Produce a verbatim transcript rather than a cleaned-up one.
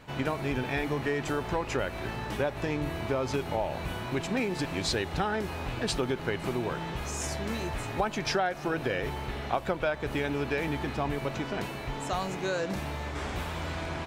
You don't need an angle gauge or a protractor. That thing does it all, which means that you save time and still get paid for the work. Sweet. Why don't you try it for a day? I'll come back at the end of the day and you can tell me what you think. Sounds good.